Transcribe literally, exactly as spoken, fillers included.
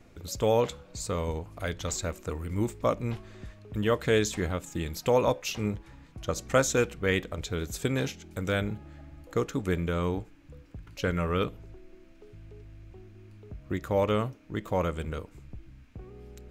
installed, so I just have the remove button. In your case, you have the install option. Just press it, wait until it's finished, and then go to Window, General, Recorder, Recorder window.